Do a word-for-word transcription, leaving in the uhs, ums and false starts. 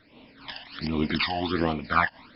You know, the controls that are on the back